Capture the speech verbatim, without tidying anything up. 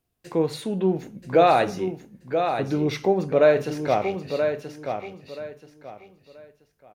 суду в Гаазі, куди Лужков збирається скаржитися.